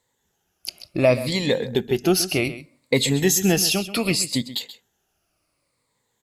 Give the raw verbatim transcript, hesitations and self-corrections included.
La ville de Petoskey est une destination touristique.